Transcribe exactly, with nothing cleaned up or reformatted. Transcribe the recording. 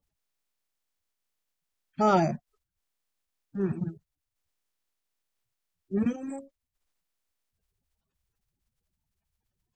はい。うん、うん。うーん。